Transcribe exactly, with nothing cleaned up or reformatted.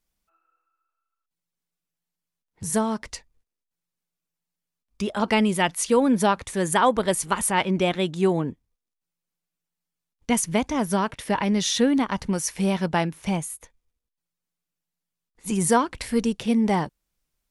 Sorgt. Die Organisation sorgt für sauberes Wasser in der Region. Das Wetter sorgt für eine schöne Atmosphäre beim Fest. Sie sorgt für die Kinder.